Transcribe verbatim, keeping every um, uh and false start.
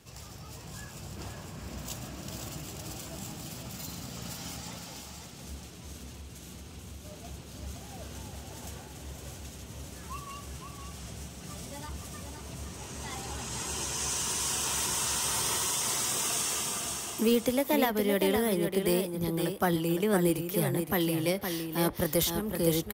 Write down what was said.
വീട്ടിലെ കലാപരിപാടികൾ കഴിഞ്ഞിട്ട് ഞങ്ങൾ പള്ളിയിൽ വന്നിരിക്കുകയാണ്. പള്ളിയില് പ്രദക്ഷിണം